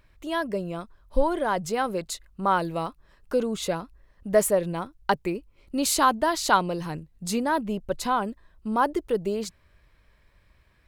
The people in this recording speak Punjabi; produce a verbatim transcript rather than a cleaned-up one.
ਕੀਤੀਆਂ ਗਈਆਂ ਹੋਰ ਰਾਜਾਂ ਵਿੱਚ ਮਾਲਵਾ, ਕਰੂਸ਼ਾ, ਦਸਰਨਾ ਅਤੇ ਨਿਸ਼ਾਦਾ ਸ਼ਾਮਲ ਹਨ, ਜਿਨ੍ਹਾਂ ਦੀ ਪਛਾਣ ਮੱਧ ਪ੍ਰਦੇਸ਼